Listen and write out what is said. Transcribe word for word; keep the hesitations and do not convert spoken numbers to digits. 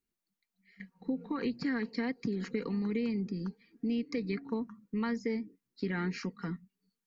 kuko icyaha cyatijwe umurindi n itegeko maze kiranshuka